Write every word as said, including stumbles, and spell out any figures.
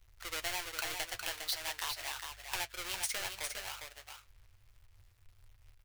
prové de la localitat de Callosa de Cabra, a la província de Córdoba.